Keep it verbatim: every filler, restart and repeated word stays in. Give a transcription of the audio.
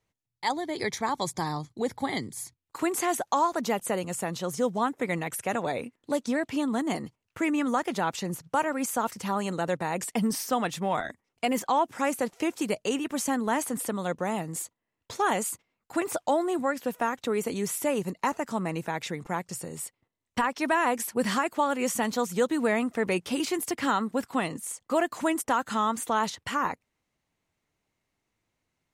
Elevate your travel style with Quince. Quince has all the jet-setting essentials you'll want for your next getaway, like European linen, premium luggage options, buttery soft Italian leather bags, and so much more. And is all priced at fifty to eighty percent less than similar brands. Plus, Quince only works with factories that use safe and ethical manufacturing practices. Pack your bags with high-quality essentials you'll be wearing for vacations to come with Quince. Go to quince dot com slash pack